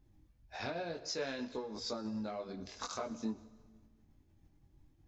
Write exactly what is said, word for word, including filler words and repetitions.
Ha-tt-an tuddsa-nneɣ deg texxamt.